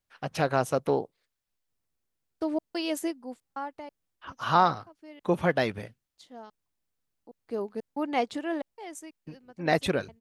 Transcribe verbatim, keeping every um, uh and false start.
अच्छा खासा तो। तो वो कोई ऐसे गुफा टाइप कुछ है हाँ, या फिर? गुफा टाइप है। अच्छा। ओके ओके, वो नेचुरल है ऐसे, मतलब ऐसे नेचुरल।